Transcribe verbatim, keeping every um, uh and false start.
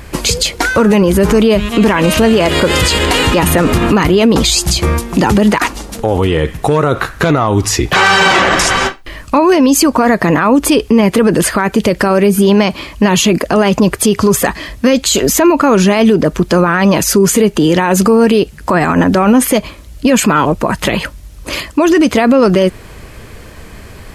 Organizator je Branislav Jerković. Ja sam Marija Mišić. Dobar dan. Ovo je Korak ka nauci. Ovu emisiju Koraka nauci ne treba da shvatite kao rezime našeg letnjeg ciklusa, već samo kao želju da putovanja, susreti i razgovori koje ona donose još malo potraju. Možda bi trebalo da je